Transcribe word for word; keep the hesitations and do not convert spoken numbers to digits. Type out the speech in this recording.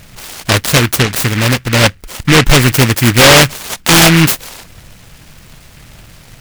uh, trade talks at the minute, but uh, more positivity there. And